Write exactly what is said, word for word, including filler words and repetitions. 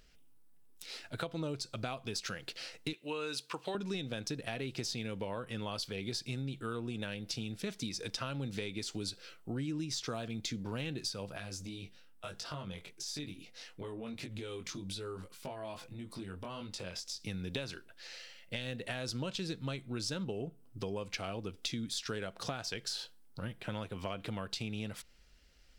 A couple notes about this drink. It was purportedly invented at a casino bar in Las Vegas in the early nineteen fifties, a time when Vegas was really striving to brand itself as the atomic city, where one could go to observe far-off nuclear bomb tests in the desert. And as much as it might resemble the love child of two straight-up classics, right, kind of like a vodka martini and a